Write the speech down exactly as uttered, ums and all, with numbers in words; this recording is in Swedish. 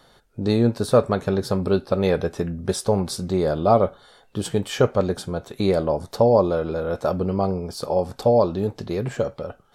Det är ju inte så att man kan liksom bryta ner det till beståndsdelar. Du ska inte köpa liksom ett elavtal eller ett abonnemangsavtal. Det är ju inte det du köper.